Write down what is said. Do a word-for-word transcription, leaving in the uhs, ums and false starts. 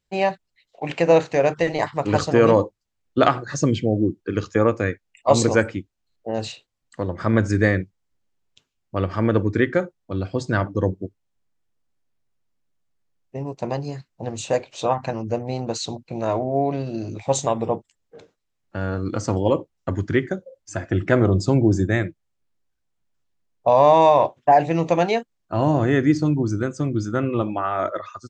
قول كده الاختيارات تاني. احمد حسن ومين؟ الاختيارات. لا، احمد حسن مش موجود. الاختيارات اهي: عمرو اصلا. زكي، ماشي. ولا محمد زيدان، ولا محمد ابو تريكه، ولا حسني عبد ربه. ألفين وثمانية انا مش فاكر بصراحة كان قدام مين، بس ممكن اقول حسني عبد الرب. آه للاسف غلط. ابو تريكه ساعه الكاميرون، سونج وزيدان. اه بتاع ألفين وثمانية. اه، هي دي سونج وزيدان. سونج وزيدان لما راح حاطط